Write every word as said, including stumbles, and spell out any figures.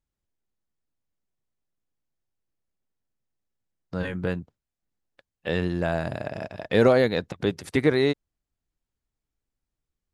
طيب انت ال ايه رأيك؟ طب تفتكر ايه